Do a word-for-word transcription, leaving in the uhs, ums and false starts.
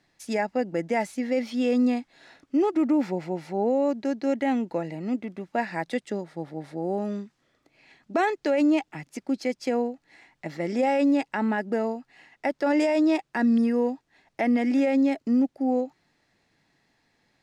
sia ƒe gbedeasi vevie nye nuɖuɖu vovovowo dodo ɖe ŋgɔ le nuɖuɖu ƒe hatsotso vovovowo ŋu. Gbãtɔe nye atikutsetsewo, eveliae nye amagbewo, etɔ̃liae nye amiwo, eneliae nye nukuwo.